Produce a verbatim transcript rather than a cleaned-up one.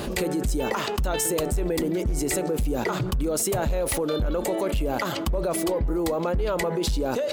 Kejitia, taxi at Semen is a Sebefia. You see a hair for an Okokotria. Boga for brew, a mania, Mabishia.